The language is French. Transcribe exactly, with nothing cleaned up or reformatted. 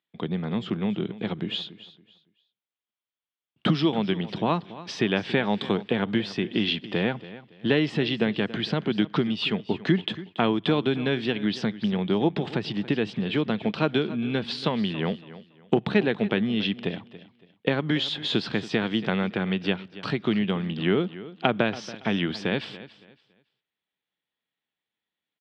On connaît maintenant sous le nom de Airbus. Toujours en deux mille trois, c'est l'affaire entre Airbus et Egyptair. Là, il s'agit d'un cas plus simple de commission occulte à hauteur de neuf virgule cinq millions d'euros pour faciliter la signature d'un contrat de neuf cents millions auprès de la compagnie Egyptair. Airbus se serait servi d'un intermédiaire très connu dans le milieu, Abbas Al Youssef.